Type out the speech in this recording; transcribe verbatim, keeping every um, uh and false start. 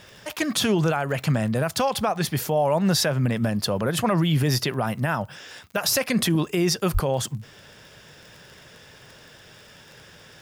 Second tool that I recommend, and I've talked about this before on the seven minute Mentor, but I just want to revisit it right now. That second tool is, of course,